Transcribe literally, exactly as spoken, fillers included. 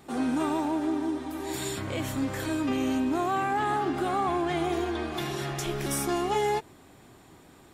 Alone, if I'm coming or I'm going, take it slow.